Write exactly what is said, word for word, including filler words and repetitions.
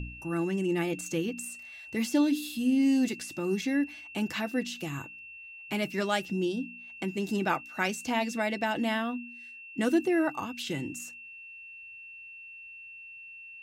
growing in the United States, there's still a huge exposure and coverage gap. And if you're like me and thinking about price tags right about now, know that there are options.